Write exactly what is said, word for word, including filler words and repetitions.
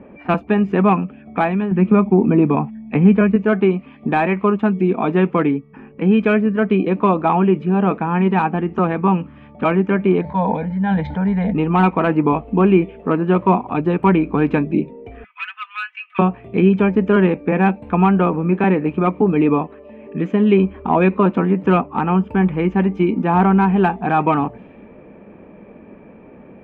Suspense एवं climax देखा मिलिबो। एही चलचित्रटी डायरेक्ट करुछंती अजय पड़ी। एही चलचित्रटी एक गाउली झीर कहानी रे आधारित एवं चलचित्रटी एक ओरिजिनल स्टोरी रे निर्माण करा जिवो बोली प्रयोजक अजय पड़ी कहिसंती। अनुपम महांती एही चलचित्र रे पैरा कमांडो भूमिका रे देखिबाकू मिलिबो। रिसेंटली आउ एक चलचित्र अनाउंसमेंट हेई सारिछि जहार ना हैला रावण।